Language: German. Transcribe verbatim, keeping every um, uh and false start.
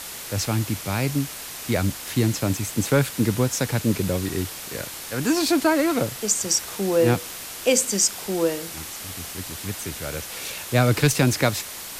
Das waren die beiden, die am vierundzwanzigsten zwölften Geburtstag hatten, genau wie ich. Ja. Aber das ist total irre. Ist das cool. Ja. Ist das cool. Ja, das ist wirklich, wirklich witzig war das. Ja, aber Christians gab es